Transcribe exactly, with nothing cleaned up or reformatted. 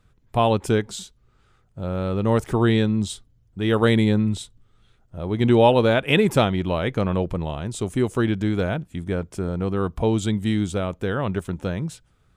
politics, uh, the North Koreans, the Iranians. Uh, we can do all of that anytime you'd like on an open line, so feel free to do that if you've got uh, know there are opposing views out there on different things.